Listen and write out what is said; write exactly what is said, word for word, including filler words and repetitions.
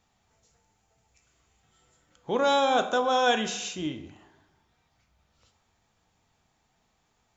ура товарищи